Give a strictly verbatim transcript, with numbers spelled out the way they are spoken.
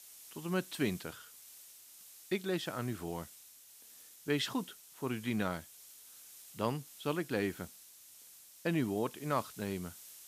tot en met twintig. Ik lees ze aan u voor. Wees goed voor uw dienaar, dan zal ik leven en uw woord in acht nemen.